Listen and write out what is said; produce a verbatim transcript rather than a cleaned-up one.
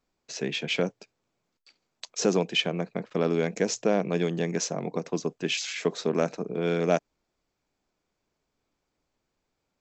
össze is esett. A szezont is ennek megfelelően kezdte, nagyon gyenge számokat hozott, és sokszor lát, lát